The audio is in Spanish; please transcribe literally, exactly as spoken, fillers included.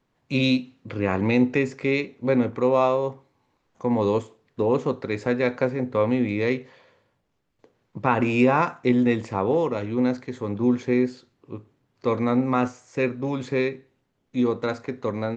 Y realmente es que, bueno, he probado como dos, dos o tres hallacas en toda mi vida y varía el del sabor. Hay unas que son dulces, uh, tornan más ser dulce y otras que tornan